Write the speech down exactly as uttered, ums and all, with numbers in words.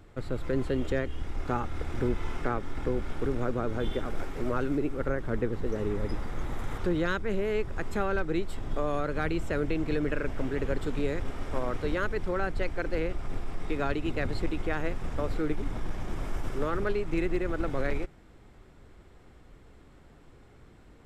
Suspension check, top टूप top टूप। अरे भाई भाई भाई क्या बात है, मालूम भी नहीं पड़ रहा है खड्डे पे से जा रही है गाड़ी। तो यहाँ पे है एक अच्छा वाला ब्रिज और गाड़ी सत्रह किलोमीटर कंप्लीट कर चुकी है। और तो यहाँ पे थोड़ा चेक करते हैं कि गाड़ी की कैपेसिटी क्या है टॉप स्पीड की। नॉर्मली धीरे धीरे मतलब भगाएंगे।